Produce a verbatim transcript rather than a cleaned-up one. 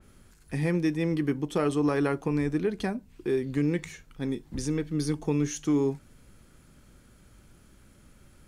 Hem dediğim gibi bu tarz olaylar konu edilirken e, günlük hani bizim hepimizin konuştuğu